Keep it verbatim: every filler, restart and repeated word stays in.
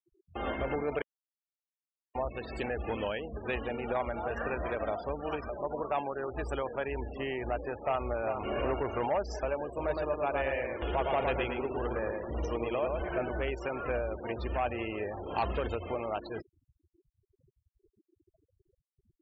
Mă bucur că să ține cu noi, zeci de mii de oameni pe străzile Brașovului. Mă bucur că am reușit să le oferim și în acest an lucruri frumos. Să le mulțumesc celor care fac parte din grupurile junilor, pentru că ei sunt principalii actori, să spun, în acest